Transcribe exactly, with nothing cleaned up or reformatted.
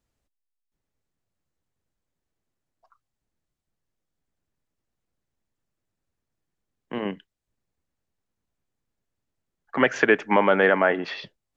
Hum. Como é que seria tipo uma maneira mais